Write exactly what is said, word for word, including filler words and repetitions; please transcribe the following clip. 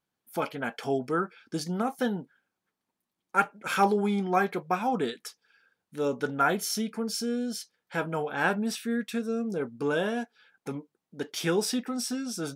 fucking October. There's nothing Halloween-like about it. The the night sequences have no atmosphere to them. They're bleh. The the kill sequences, there's